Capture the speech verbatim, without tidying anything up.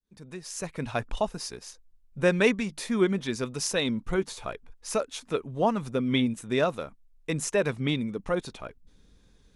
To this second hypothesis, there may be two images of the same prototype, such that one of them means the other, instead of meaning the prototype.